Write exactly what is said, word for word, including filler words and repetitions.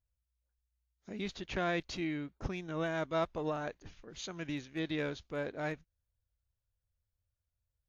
I used to try to clean the lab up a lot for some of these videos, but I've